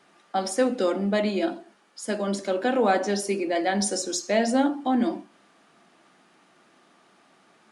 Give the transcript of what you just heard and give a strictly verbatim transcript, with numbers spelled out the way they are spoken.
El seu torn varia segons que el carruatge sigui de llança suspesa o no.